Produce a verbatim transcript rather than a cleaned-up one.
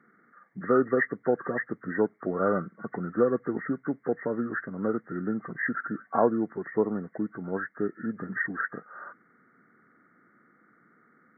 две хиляди и двеста подкаст епизод пореден. Ако не гледате в YouTube, под това видео ще намерите линк към всички аудиоплатформи, на които можете и да ни слушате.